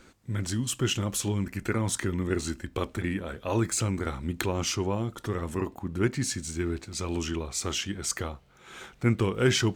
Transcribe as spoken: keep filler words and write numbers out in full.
Medzi úspešné absolventky Trnavskej univerzity patrí aj Alexandra Miklášová, ktorá v roku dvetisícdeväť založila Saši bodka es ká. Tento e-shop